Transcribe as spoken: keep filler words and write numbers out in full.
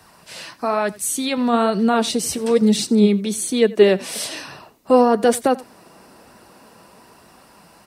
Тема нашей сегодняшней беседы достаточно